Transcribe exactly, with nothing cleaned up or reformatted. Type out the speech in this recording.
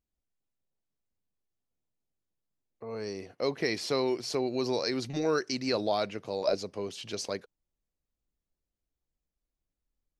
Oy. Okay, so so it was it was more ideological as opposed to just like